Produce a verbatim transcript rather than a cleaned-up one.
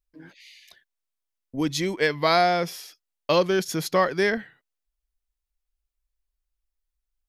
Would you advise others to start there?